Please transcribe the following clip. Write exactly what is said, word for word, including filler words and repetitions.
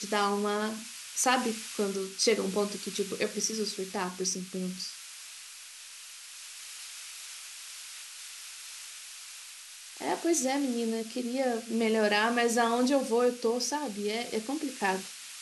dá uma... Sabe quando chega um ponto que, tipo, eu preciso surtar por cinco minutos? É, pois é, menina, eu queria melhorar, mas aonde eu vou, eu tô, sabe? É, é complicado.